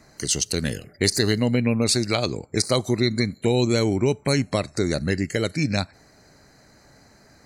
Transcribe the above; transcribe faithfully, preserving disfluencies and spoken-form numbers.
que sostener. Este fenómeno no es aislado, está ocurriendo en toda Europa y parte de América Latina,